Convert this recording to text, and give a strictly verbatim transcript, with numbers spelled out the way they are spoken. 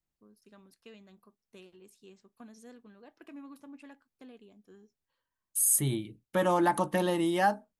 pues, digamos que vendan cócteles y eso. ¿Conoces algún lugar? Porque a mí me gusta mucho la coctelería, entonces, Sí, pero la coctelería